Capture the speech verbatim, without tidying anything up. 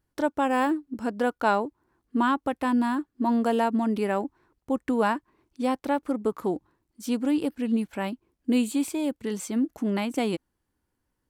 सत्रपाड़ा, भद्रकआव मा पटाना मंगला मन्दिराव पटुआ यात्रा फोरबोखौ जिब्रै एप्रिलनिफ्राय नैजिसे एप्रिलसिम खुंनाय जायो।